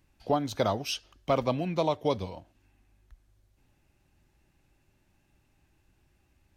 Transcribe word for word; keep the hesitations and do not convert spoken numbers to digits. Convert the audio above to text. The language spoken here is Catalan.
Quants graus per damunt de l'equador?